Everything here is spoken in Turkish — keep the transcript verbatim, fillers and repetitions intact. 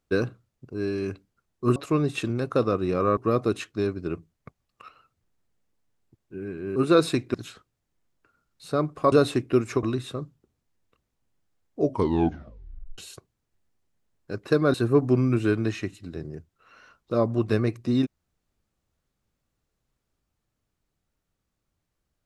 e, Öztron için ne kadar yarar rahat açıklayabilirim. E, özel sektör. Sen özel sektörü çok alıysan o kadar. Ya, temel felsefe bunun üzerinde şekilleniyor. Daha bu demek değil.